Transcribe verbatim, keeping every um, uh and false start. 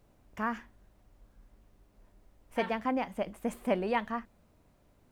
ค่ะเสร็จยังคะเนี่ยเสร็จเสร็จเสร็จหรือยังคะ